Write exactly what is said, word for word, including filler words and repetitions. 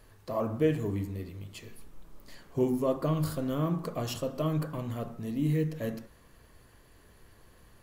տարբեր հովիվների միջև։ Հովվական խնամք աշխատանք անհատների հետ այդ